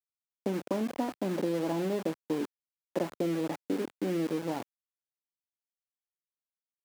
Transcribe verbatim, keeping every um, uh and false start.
Se encuentra en Río Grande do Sul, región de Brasil y en Uruguay.